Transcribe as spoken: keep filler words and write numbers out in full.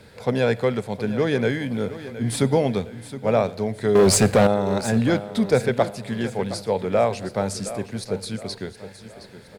première école de Fontainebleau, il y en a eu une, une seconde. Voilà, donc euh, c'est un, un lieu tout à fait particulier pour l'histoire de l'art. Je ne vais pas insister plus là-dessus parce que